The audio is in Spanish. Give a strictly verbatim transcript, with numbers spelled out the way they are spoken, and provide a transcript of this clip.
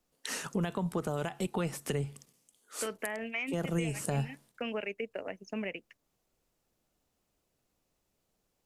Una computadora ecuestre. Totalmente. Qué risa. Con gorrito y todo, así sombrerito.